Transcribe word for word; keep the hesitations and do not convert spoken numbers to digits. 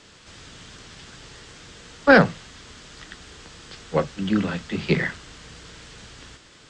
Well, what would you like to hear?